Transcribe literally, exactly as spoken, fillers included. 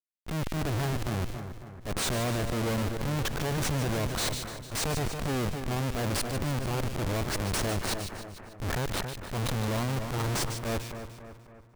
Deep behind me, I saw that there were huge crevices in the rocks, a sort of pool formed by the stepping part of the rocks themselves, perhaps from some long past step.